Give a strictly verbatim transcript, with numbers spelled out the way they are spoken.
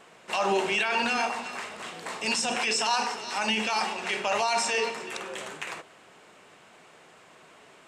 और वो वीरांगना इन सब के साथ आने का उनके परिवार से